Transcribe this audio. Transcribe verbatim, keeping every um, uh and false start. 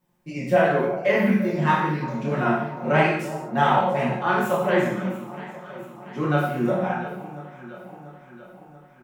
in charge of everything happening to Jonah right now. And unsurprisingly, Jonah feels abandoned.